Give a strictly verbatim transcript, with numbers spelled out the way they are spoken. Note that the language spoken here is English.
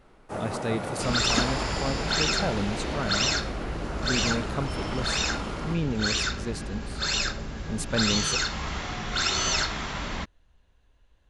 I stayed for some time at a private hotel in the Strand, leading a comfortless, meaningless existence, and spending...